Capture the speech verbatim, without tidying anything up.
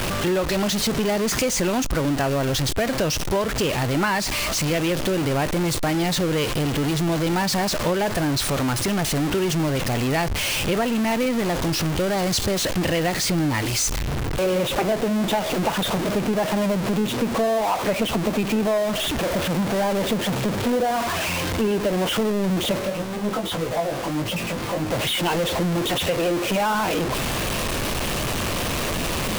Lo que hemos hecho, Pilar, es que se lo hemos preguntado a los expertos, porque además sigue abierto el debate en España sobre el turismo de masas o la transformación hacia un turismo de calidad. Eva Linares, de la consultora Experts Redaction Analyst. Eh, España tiene muchas ventajas competitivas a nivel turístico, a precios competitivos, recursos naturales, infraestructura, y tenemos un sector muy consolidado, con, muchos, con profesionales con mucha experiencia y